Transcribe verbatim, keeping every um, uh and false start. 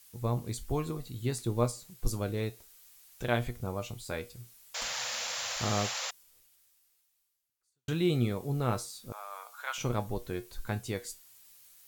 вам использовать, если у вас позволяет трафик на вашем сайте. К сожалению, у нас хорошо работает контекст